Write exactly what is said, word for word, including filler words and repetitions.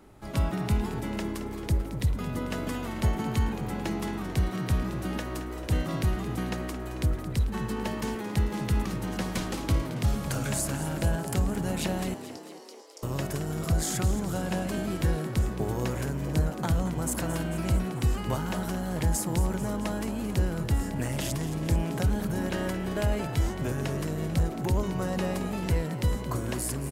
Мәжнүннің тағдырындай бөлініп болмайлайлы көзім